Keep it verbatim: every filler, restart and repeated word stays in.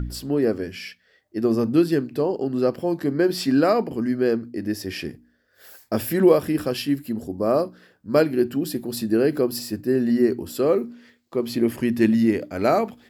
Tzmo Yavesh. Et dans un deuxième temps, on nous apprend que même si l'arbre lui-même est desséché, Afilu Achi Chashiv Kimchubar, malgré tout, c'est considéré comme si c'était lié au sol, comme si le fruit était lié à l'arbre,